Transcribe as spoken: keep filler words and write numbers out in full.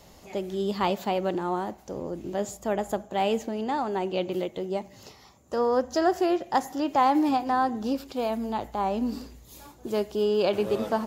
तगी hi fi बनावा तो बस थोड़ा सरप्राइज़ हुई ना उन गया डिलीट हो गया। तो चलो फिर असली टाइम है ना गिफ्ट है ना टाइम जो कि अड़ी दिन को